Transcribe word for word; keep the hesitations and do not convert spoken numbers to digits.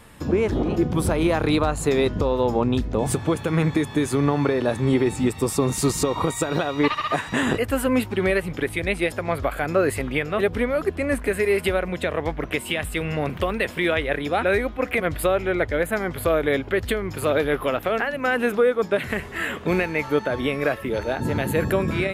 verde. Y pues ahí arriba se ve todo bonito. Supuestamente este es un hombre de las nieves y estos son sus ojos a la vez. Estas son mis primeras impresiones. Ya estamos bajando, descendiendo. Y lo primero que tienes que hacer es llevar mucha ropa porque sí hace un montón de frío ahí arriba. Lo digo porque me empezó a doler la cabeza, me empezó a doler el pecho, me empezó a doler el corazón. Además les voy a contar una anécdota bien graciosa. Se me acerca un guía